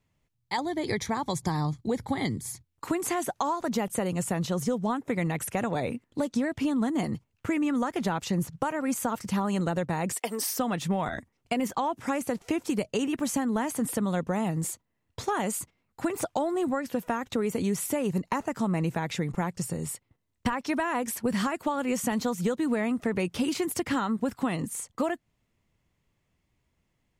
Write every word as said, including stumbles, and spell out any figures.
Elevate your travel style with Quince. Quince has all the jet-setting essentials you'll want for your next getaway, like European linen, premium luggage options, buttery soft Italian leather bags, and so much more. And is all priced at fifty to eighty percent less than similar brands. Plus, Quince only works with factories that use safe and ethical manufacturing practices. Pack your bags with high-quality essentials you'll be wearing for vacations to come with Quince. Go to